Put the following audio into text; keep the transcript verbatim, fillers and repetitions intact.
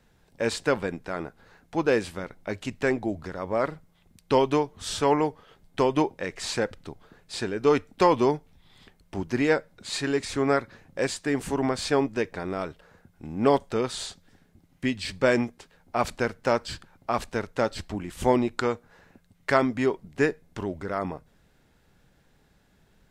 esta ventana. Puedes ver, aquí tengo grabar, todo, solo, todo excepto. Si le doy todo, podría seleccionar esta información de canal. Notas, pitch bend, aftertouch, aftertouch polifónica, cambio de programa.